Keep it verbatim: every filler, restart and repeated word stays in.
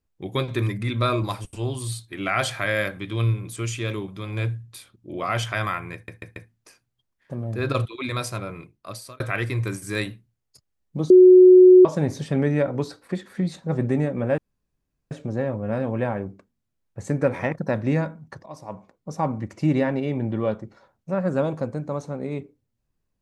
وكنت من الجيل بقى المحظوظ اللي عاش حياة بدون سوشيال وبدون نت، وعاش حياة مع النت. تمام. تقدر تقول لي مثلا أثرت عليك أنت إزاي؟ بص، اصلا السوشيال ميديا، بص مفيش مفيش حاجه في الدنيا ملهاش مزايا ولا ولها عيوب. بس انت الحياه كانت قبليها كانت اصعب اصعب بكتير، يعني ايه من دلوقتي. مثلا احنا زمان كانت انت مثلا ايه،